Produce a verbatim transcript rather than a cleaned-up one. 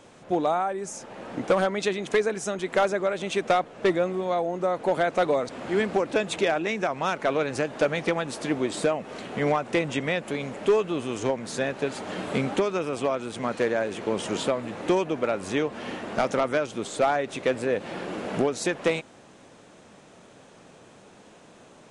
populares. Então realmente a gente fez a lição de casa e agora a gente está pegando a onda correta agora. E o importante é que além da marca, a Lorenzetti também tem uma distribuição e um atendimento em todos os home centers, em todas as lojas de materiais de construção de todo o Brasil, através do site, quer dizer, você tem